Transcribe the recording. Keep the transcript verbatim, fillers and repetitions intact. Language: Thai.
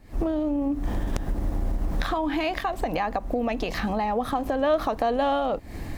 มึงเขาให้คำสัญญากับกูมากี่ครั้งแล้วว่าเขาจะเลิกเขาจะเลิก